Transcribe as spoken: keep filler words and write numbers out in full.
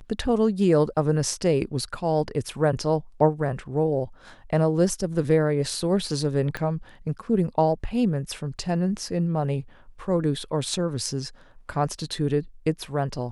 The total yield of an estate was called its rental or rent roll, and a list of the various sources of income, including all payments from tenants in money, produce, or services, constituted its rental.